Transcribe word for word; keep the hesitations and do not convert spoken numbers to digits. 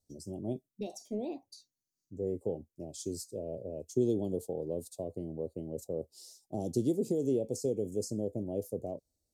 Isn't that right? That's correct. Very cool. Yeah, she's uh, uh, truly wonderful. I love talking and working with her. Uh, did you ever hear the episode of This American Life about